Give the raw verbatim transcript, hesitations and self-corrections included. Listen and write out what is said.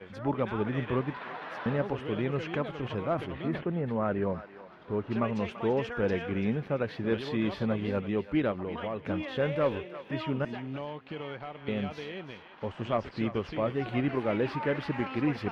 Πετσμπούργ αποτελεί την πρώτη σημαίνει αποστολή ενός σκάφους εδάφησης τον Ιανουάριο. Το όχημα γνωστό ως Peregrine θα ταξιδεύσει σε ένα γιγαντιαίο πύραυλο Vulcan Centaur της United. Ωστόσο αυτή η προσπάθεια έχει ήδη προκαλέσει κάποιες επικρίσεις